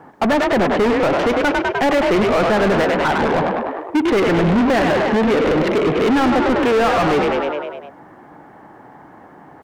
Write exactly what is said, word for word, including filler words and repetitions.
Og hvad skal der til for at sikre, at F N også er relevant fremover? Vi taler med nuværende og tidligere danske F N-ambassadører om et